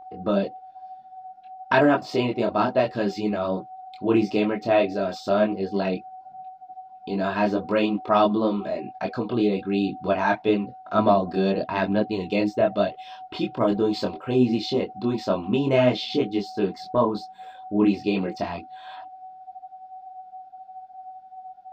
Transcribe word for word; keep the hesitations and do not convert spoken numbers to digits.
But I don't have to say anything about that because, you know, Woody's Gamertag's uh, son is like, you know, has a brain problem, and I completely agree what happened. I'm all good. I have nothing against that, but people are doing some crazy shit, doing some mean ass shit just to expose Woody's Gamertag.